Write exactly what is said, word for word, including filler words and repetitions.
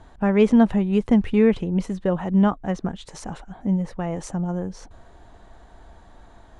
By reason of her youth and purity, Missus Bill had not as much to suffer in this way as some others.